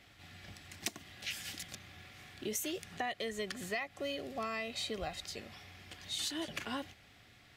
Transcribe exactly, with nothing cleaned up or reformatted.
You see, that is exactly why she left you. Shut up.